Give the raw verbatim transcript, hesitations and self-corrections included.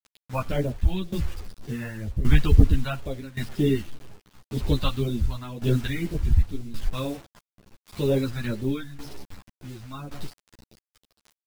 Boa tarde a todos. É, aproveito a oportunidade para agradecer os contadores Ronaldo e Andrei, da Prefeitura Municipal, os colegas vereadores, Luiz Matos,